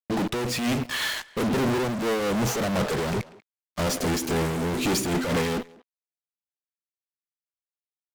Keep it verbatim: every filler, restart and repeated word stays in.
cu toții, în primul rând, nu fără material. Asta este o chestie care